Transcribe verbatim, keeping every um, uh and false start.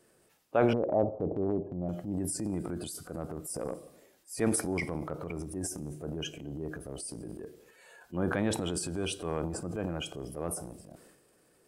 Также акция приурочена к медицине и правительству Канады в целом, всем службам, которые задействованы в поддержке людей, оказавшихся в беде. Ну и, конечно же, себе, что, несмотря ни на что, сдаваться нельзя.